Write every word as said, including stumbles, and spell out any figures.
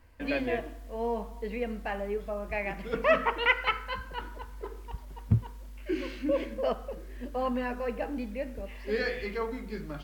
Dina, oh, dus weer een pala yung pawakagan. Oh, men jag går gammal dit bjöd gott. Jag jag gick inte med.